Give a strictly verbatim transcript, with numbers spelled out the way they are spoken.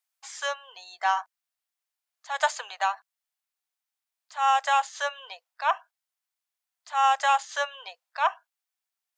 습니다. 찾았습니다. 찾았습니까? 찾았습니까?